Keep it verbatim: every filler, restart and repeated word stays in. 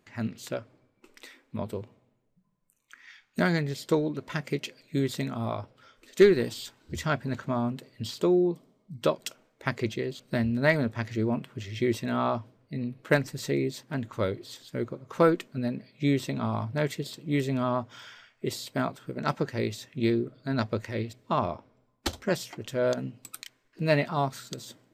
cancer model. Now I'm going to install the package using R. To do this, we type in the command install dot packages, then the name of the package we want, which is using R, in parentheses and quotes. So we've got the quote and then using R. Notice that using R is spelt with an uppercase U and an uppercase R. Press return, and then it asks us